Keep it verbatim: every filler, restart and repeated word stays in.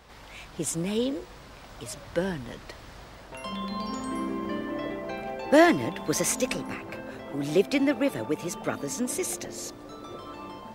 His name is Bernard. Bernard was a stickleback who lived in the river with his brothers and sisters.